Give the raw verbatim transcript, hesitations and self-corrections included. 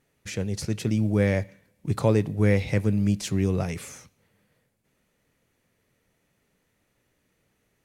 It's literally where, we call it where heaven meets real life.